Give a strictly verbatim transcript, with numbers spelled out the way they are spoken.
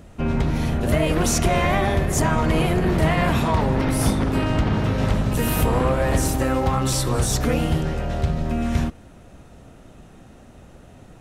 They were scared down in their homes. The forest that once was green